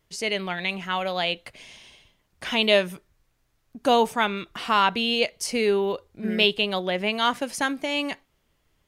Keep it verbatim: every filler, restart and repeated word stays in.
interested in learning how to like kind of go from hobby to mm. making a living off of something.